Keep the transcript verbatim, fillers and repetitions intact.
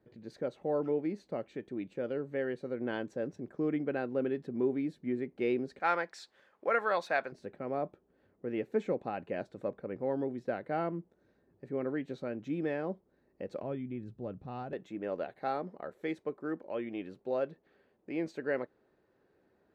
to discuss horror movies, talk shit to each other, various other nonsense, including but not limited to movies, music, games, comics, whatever else happens to come up. We're the official podcast of upcoming horror movies dot com. If you want to reach us on Gmail, it's all you need is blood pod at gmail dot com. Our Facebook group, All You Need Is Blood. The Instagram